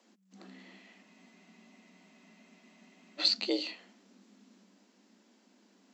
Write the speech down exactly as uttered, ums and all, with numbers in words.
Вский